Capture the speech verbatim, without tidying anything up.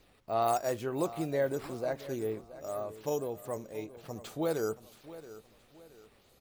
Uh, as you're looking there, this is actually a uh, photo from a from Twitter.